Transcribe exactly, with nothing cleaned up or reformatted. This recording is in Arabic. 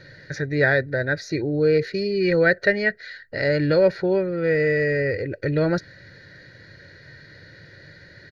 دي عاد بقى نفسي. وفي هوايات تانية، آه، اللي هو فور، آه، اللي هو مثلا